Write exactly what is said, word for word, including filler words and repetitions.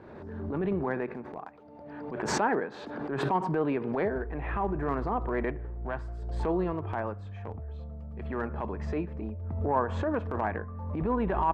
limiting where they can fly. With the Cirrus, the responsibility of where and how the drone is operated rests solely on the pilot's shoulders. If you're in public safety or are a service provider, the ability to operate